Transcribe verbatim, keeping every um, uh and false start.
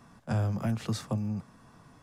ähm, Einfluss von